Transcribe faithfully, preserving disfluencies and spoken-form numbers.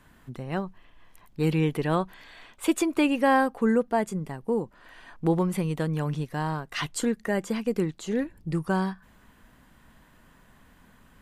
인데요. 예를 들어 새침대기가 골로 빠진다고 모범생이던 영희가 가출까지 하게 될 줄 누가